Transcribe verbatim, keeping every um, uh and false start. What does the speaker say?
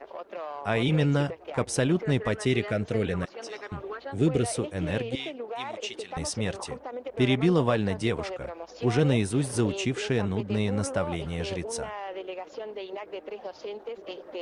а именно к абсолютной потере контроля над телом, выбросу энергии и мучительной смерти, перебила Вальна девушка, уже наизусть заучившая нудные наставления жреца.